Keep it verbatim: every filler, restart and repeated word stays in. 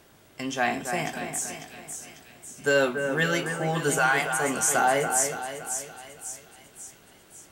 and giant fans. The really cool designs on the sides